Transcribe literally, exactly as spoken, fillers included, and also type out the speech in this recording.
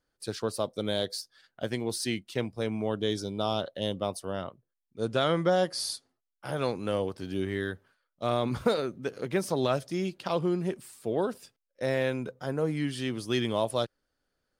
to shortstop the next. I think we'll see Kim play more days than not and bounce around. The Diamondbacks, I don't know what to do here. Um, against the lefty, Calhoun hit fourth, and I know usually he was leading off last.